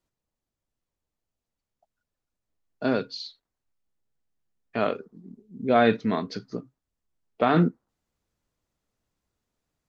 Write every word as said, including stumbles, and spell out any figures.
Evet. Ya gayet mantıklı. Ben